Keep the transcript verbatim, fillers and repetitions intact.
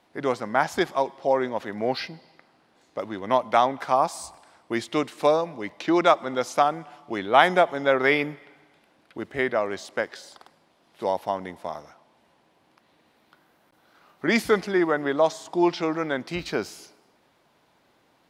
It was a massive outpouring of emotion, but we were not downcast. We stood firm, we queued up in the sun, we lined up in the rain, we paid our respects to our founding father. Recently, when we lost school children and teachers